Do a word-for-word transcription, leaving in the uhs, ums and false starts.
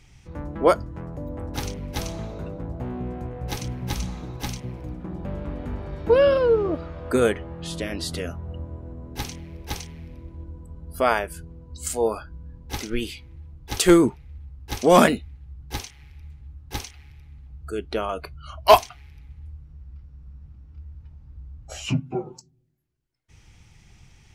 What? Woo! Good. Stand still. Five, four, three, two, one. Good dog. Oh! Super.